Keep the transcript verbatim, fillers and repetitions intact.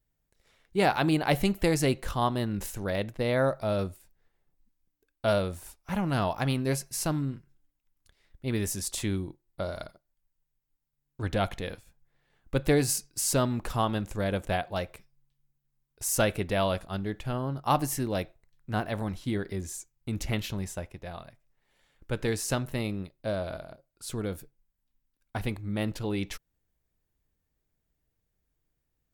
Yeah, I mean, I think there's a common thread there of, of I don't know. I mean, there's some, maybe this is too uh, reductive, but there's some common thread of that, like, psychedelic undertone. Obviously, like, not everyone here is intentionally psychedelic, but there's something uh, sort of, I think, mentally... Tr-